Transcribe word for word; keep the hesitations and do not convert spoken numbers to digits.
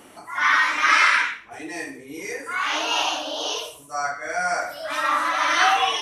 My name is